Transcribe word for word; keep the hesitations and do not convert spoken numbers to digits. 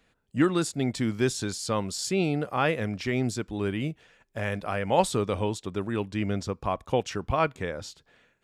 You're listening to This Is Some Scene. I am James Ippoliti, and I am also the host of the Real Demons of Pop Culture podcast.